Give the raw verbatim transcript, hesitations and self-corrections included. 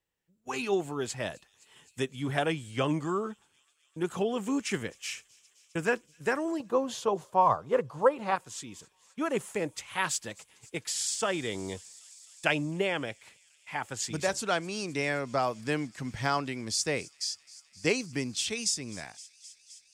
way over his head that you had a younger Nikola Vucevic. That that only goes so far. You had a great half a season. You had a fantastic, exciting, dynamic half a season. But that's what I mean, Dan, about them compounding mistakes. They've been chasing that.